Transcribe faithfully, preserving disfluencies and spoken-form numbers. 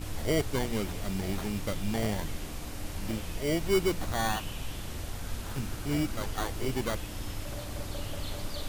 The whole film was amazing, but man, the over-the-top, complete, like, I ate it up